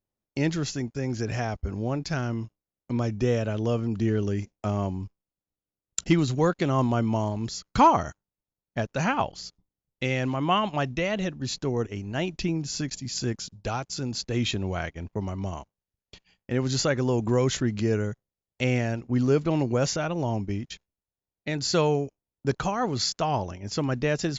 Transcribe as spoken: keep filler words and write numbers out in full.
interesting things that happened. One time, my dad, I love him dearly, um, he was working on my mom's car at the house. And my mom, my dad had restored a nineteen sixty-six Datsun station wagon for my mom. And it was just like a little grocery getter. And we lived on the west side of Long Beach. And so the car was stalling. And so my dad said, it's